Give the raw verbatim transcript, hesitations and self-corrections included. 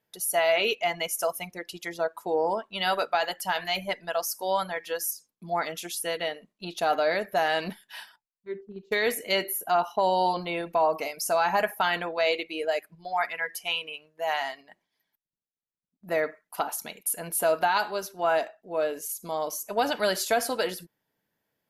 to say, and they still think their teachers are cool, you know, but by the time they hit middle school and they're just more interested in each other than your teachers, it's a whole new ball game. So I had to find a way to be like more entertaining than their classmates. And so that was what was most, it wasn't really stressful, but just